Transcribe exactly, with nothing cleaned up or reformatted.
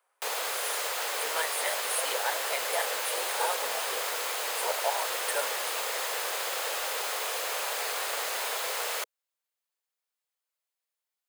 In my fantasy, I can guarantee harmony for all eternity.